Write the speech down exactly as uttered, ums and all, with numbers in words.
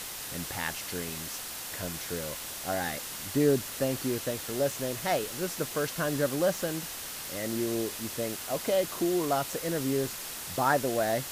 and patch dreams come true. Alright, dude, thank you. Thanks for listening. Hey, if this is the first time you've ever listened, and you, you think, okay, cool, lots of interviews. By the way,